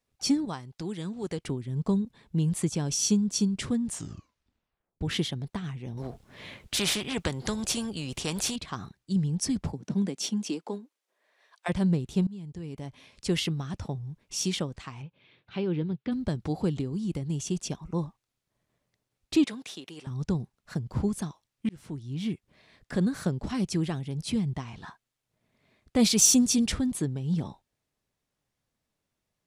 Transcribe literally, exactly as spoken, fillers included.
今晚读人物的主人公名字叫新津春子，不是什么大人物，只是日本东京羽田机场一名最普通的清洁工，而他每天面对的就是马桶、洗手台，还有人们根本不会留意的那些角落。这种体力劳动很枯燥，日复一日，可能很快就让人倦怠了。但是新津春子没有。